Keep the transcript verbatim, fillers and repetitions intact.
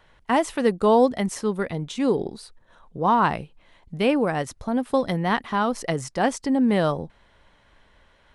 As for the gold and silver and jewels, why, they were as plentiful in that house as dust in a mill.